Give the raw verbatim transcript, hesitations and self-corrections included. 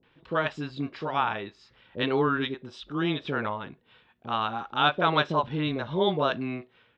presses and tries in order to get the screen to turn on. Uh, I found myself hitting the home button